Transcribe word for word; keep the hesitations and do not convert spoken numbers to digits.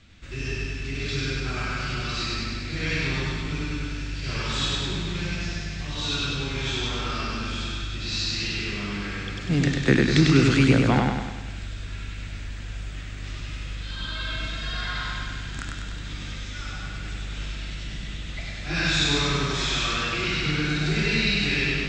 Et peut-être le double vrille avant.